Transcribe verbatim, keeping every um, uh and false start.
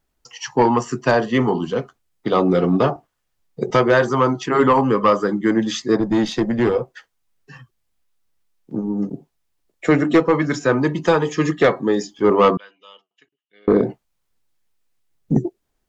küçük olması tercihim olacak planlarımda. E, tabii her zaman için öyle olmuyor. Bazen gönül işleri değişebiliyor. Hmm, Çocuk yapabilirsem de bir tane çocuk yapmayı istiyorum abi ben de artık. E,